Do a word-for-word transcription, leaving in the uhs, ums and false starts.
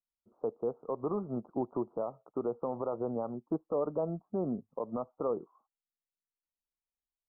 przecież odróżnić uczucia, które są wrażeniami czysto organicznymi, od nastrojów.